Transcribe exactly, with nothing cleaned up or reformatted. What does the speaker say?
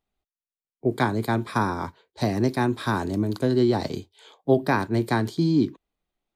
โอกาสในการผ่าแผลในการผ่าเนี่ยมันก็จะใหญ่โอกาสในการที่